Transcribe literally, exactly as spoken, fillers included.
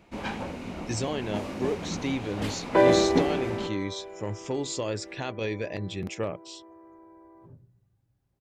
Designer Brooks Stevens used styling cues from full-size cab-over engine trucks.